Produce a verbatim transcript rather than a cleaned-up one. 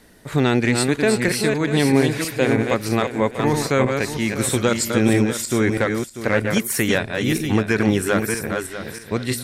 Фон Андрей Светенко. Сегодня мы ставим под знак вопроса такие государственные устои, как традиция и модернизация. Вот